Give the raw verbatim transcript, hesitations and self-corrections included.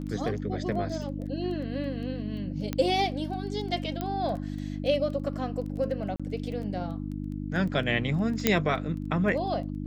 したりとかしてます。うんうんうんうん。えー、日本人だけど英語とか韓国語でもラップできるんだ。なんかね、日本人やっぱあんまり